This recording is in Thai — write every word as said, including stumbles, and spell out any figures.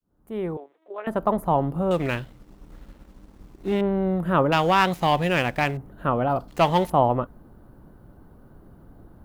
จิ๋วกูว่าน่าจะต้องซ้อมเพิ่มนะอืมหาเวลาว่างซ้อมให้หน่อยละกันหาเวลาแบบจองห้องซ้อมอะ